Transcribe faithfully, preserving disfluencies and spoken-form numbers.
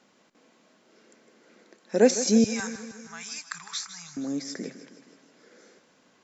Россия, мои грустные мысли.